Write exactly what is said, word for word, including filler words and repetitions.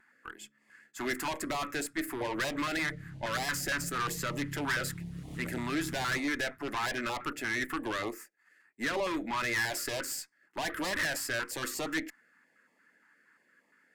So we've talked about this before. Red money are assets that are subject to risk and can lose value that provide an opportunity for growth. Yellow money assets, like red assets, are subject